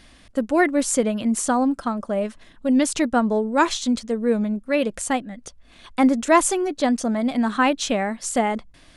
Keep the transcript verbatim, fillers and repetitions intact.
The board were sitting in solemn conclave when Mister Bumble rushed into the room in great excitement, and addressing the gentleman in the high chair, said,